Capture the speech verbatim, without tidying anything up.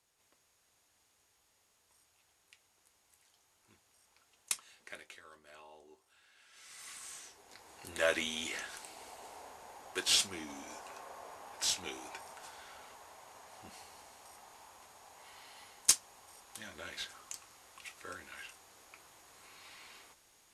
Kind of caramel, nutty, but smooth. It's smooth. Yeah, nice. Very nice.